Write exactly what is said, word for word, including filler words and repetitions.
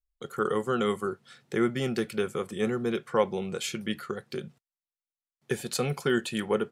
occur over and over, they would be indicative of the intermittent problem that should be corrected. If it's unclear to you what a